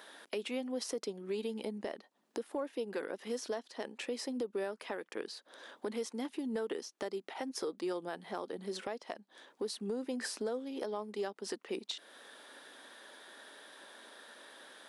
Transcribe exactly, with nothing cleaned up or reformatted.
Adrian was sitting reading in bed, the forefinger of his left hand tracing the Braille characters, when his nephew noticed that the pencil the old man held in his right hand was moving slowly along the opposite page.